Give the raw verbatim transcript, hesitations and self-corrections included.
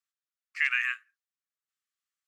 คืออะไรฮะ